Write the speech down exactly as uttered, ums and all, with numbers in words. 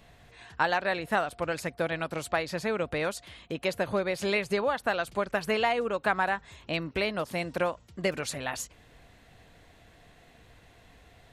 a las realizadas por el sector en otros países europeos y que este jueves les llevó hasta las puertas de la Eurocámara en pleno centro de Bruselas.